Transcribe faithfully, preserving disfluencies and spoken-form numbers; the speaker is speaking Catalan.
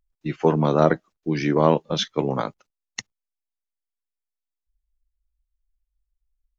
i forma d'arc ogival escalonat.